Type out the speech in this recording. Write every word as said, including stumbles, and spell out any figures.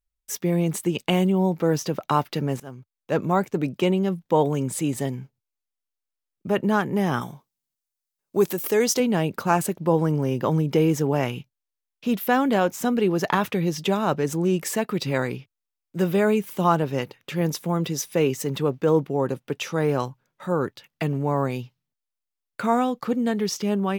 experienced the annual burst of optimism that marked the beginning of bowling season. But not now. With the Thursday night Classic Bowling League only days away, he'd found out somebody was after his job as league secretary. The very thought of it transformed his face into a billboard of betrayal, hurt, and worry. Carl couldn't understand why